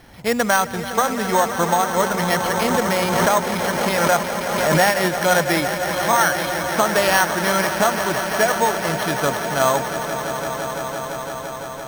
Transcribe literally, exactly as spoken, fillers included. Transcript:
In the mountains from New York, Vermont, northern New Hampshire, into Maine, southeastern Canada, and that is going to be harsh Sunday afternoon. It comes with several inches of snow.